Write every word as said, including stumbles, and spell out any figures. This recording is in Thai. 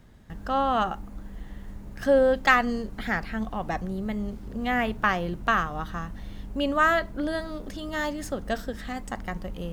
ก็คือการหาทางออกแบบนี้มันง่ายไปหรือเปล่าอะคะมินว่าเรื่องที่ง่ายที่สุดก็คือแค่จัดการตัวเอง